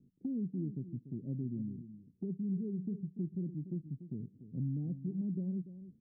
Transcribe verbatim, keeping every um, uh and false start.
Who is he affected to other than you? So if you enjoy the Christmas tree, put up your Christmas tree. And that's what my daughter's